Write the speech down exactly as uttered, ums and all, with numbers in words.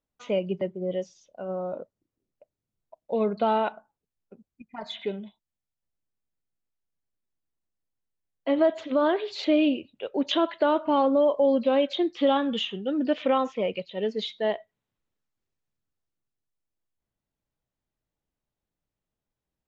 Asya'ya gidebiliriz. Ee, orada birkaç gün. Evet var şey uçak daha pahalı olacağı için tren düşündüm. Bir de Fransa'ya geçeriz. İşte